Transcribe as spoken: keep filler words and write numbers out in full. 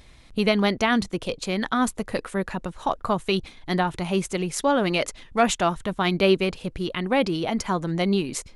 He then went down to the kitchen, asked the cook for a cup of hot coffee, and after hastily swallowing it, rushed off to find David, Hippie and Reddy and tell them the news.